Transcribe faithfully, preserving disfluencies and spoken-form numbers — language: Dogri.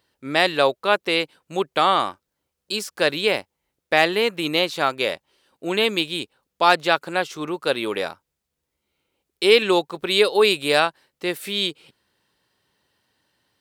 में लौह्‌का ते मुट्टा आं, इस करियै पैह्‌लें दिनै शा गै उ'नें मिगी पज आखना शुरू करी ओड़ेआ। एह् लोकप्रिय होई गेआ ते फ्ही